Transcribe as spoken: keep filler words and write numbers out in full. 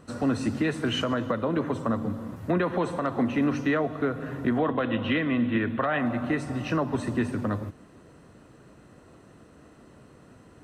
spună sechestre și așa mai departe. Dar unde au fost până acum? Unde au fost până acum? Cei nu știau că e vorba de Gemini, de Prime, de chestii, de ce nu au pus sechestre până acum?